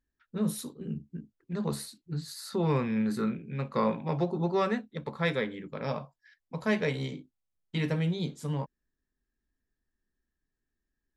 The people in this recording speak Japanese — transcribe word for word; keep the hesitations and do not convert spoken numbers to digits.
でもそ、なんかそ、そうなんですよ。なんか、まあ僕、僕はね、やっぱ海外にいるから、まあ、海外にいるために、その、